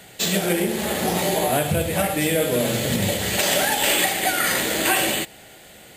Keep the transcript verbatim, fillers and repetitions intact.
Vai pra derradeira agora.